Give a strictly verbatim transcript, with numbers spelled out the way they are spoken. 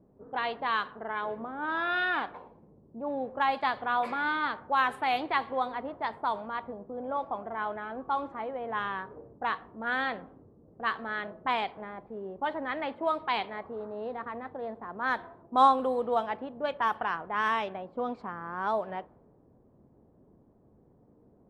ไกลจากเรามากอยู่ไกลจากเรามากกว่าแสงจากดวงอาทิตย์จะส่องมาถึงพื้นโลกของเรานั้นต้องใช้เวลาประมาณประมาณแปดนาทีเพราะฉะนั้นในช่วงแปดนาทีนี้นะคะนักเรียนสามารถมองดูดวงอาทิตย์ด้วยตาเปล่าได้ในช่วงเช้านะ